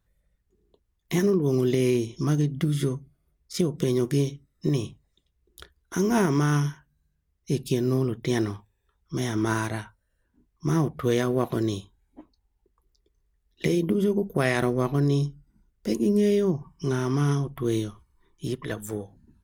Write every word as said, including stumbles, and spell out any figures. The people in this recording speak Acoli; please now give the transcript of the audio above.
En olwongo lee magi ducu ci openyogi ni, "Ang'a ma i kinwu lutino me amara ma otweya woko-ni?" Lee ducu gukwero woko ni pe gingeo nga ma otweyo yib labwor.